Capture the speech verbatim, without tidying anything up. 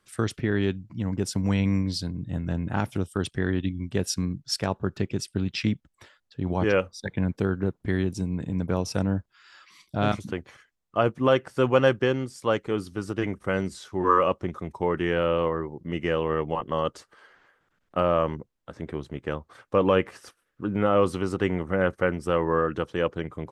first period, you know, get some wings, and and then after the first period, you can get some scalper tickets really cheap. So you watch yeah. second and third periods in in the Bell Center. Um, Interesting. I've like the when I've been like I was visiting friends who were up in Concordia or Miguel or whatnot. Um, I think it was Miguel, but like. I was visiting friends that were definitely up in Concordia